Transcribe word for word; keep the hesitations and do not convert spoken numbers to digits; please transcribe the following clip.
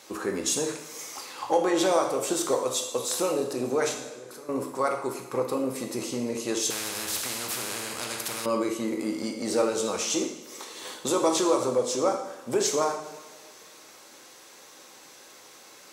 chemicznych. Obejrzała to wszystko od, od strony tych właśnie elektronów, kwarków i protonów i tych innych jeszcze spinów elektronowych i, i, i zależności. Zobaczyła, zobaczyła, wyszła